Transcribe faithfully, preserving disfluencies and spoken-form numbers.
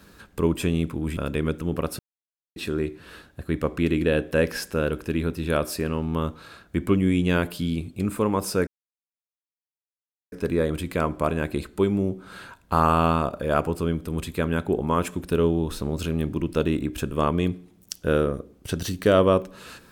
proučení použít, dejme tomu pracovní, čili takový papíry, kde je text, do kterého ty žáci jenom vyplňují nějaký informace, který já jim říkám pár nějakých pojmů a já potom jim k tomu říkám nějakou omáčku, kterou samozřejmě budu tady i před vámi předříkávat.